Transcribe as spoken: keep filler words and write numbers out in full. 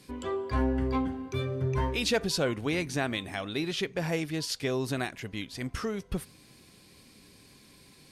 Each episode, we examine how leadership behaviours, skills and attributes improve performance